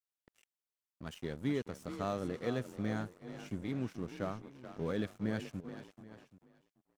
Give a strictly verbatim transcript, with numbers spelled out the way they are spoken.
מה שיביא את השכר ל-אלף מאה שבעים ושלוש או אלף מאה שמונים.